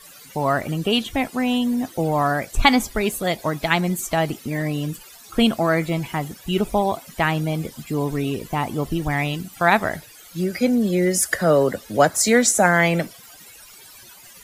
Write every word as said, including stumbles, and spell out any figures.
for an engagement ring or tennis bracelet or diamond stud earrings, Clean Origin has beautiful diamond jewelry that you'll be wearing forever. You can use code What's Your Sign